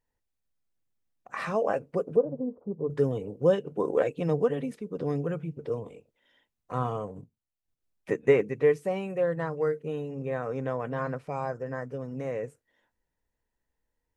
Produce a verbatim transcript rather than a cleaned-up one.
How like what what are these people doing? What, what like you know what are these people doing? What are people doing? Um, th- they they're saying they're not working, you know, you know, a nine to five. They're not doing this.